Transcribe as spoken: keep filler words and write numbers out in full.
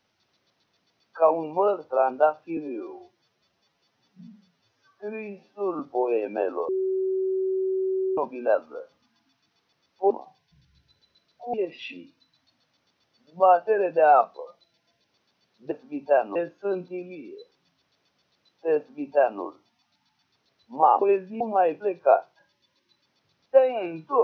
Ca un văr trandafiriu, scrisul poemelor nobilează formă, cu ieși, zbatere de apă, desviteanul, de sântilie, desviteanul, ma poezii mai plecat, te-ai întors.